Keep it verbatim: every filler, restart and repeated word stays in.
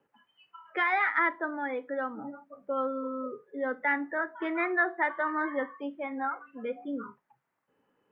Cada átomo de cromo, por lo tanto, tiene dos átomos de oxígeno vecinos.